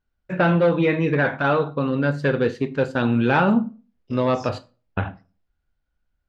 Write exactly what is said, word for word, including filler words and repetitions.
Estando bien hidratado con unas cervecitas a un lado, no va a pasar nada.